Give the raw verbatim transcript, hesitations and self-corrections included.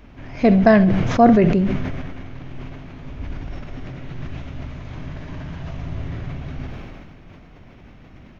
Headband for wedding.